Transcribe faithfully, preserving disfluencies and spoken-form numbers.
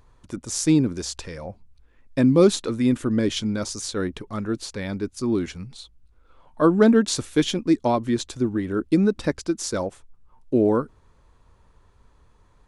at the scene of this tale, and most of the information necessary to understand its allusions are rendered sufficiently obvious to the reader in the text itself or